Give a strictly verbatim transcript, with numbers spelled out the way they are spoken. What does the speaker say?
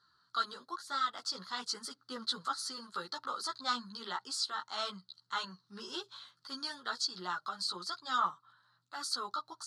Có những quốc gia đã triển khai chiến dịch tiêm chủng vaccine với tốc độ rất nhanh như là Israel, Anh, Mỹ, thế nhưng đó chỉ là con số rất nhỏ. Đa số các quốc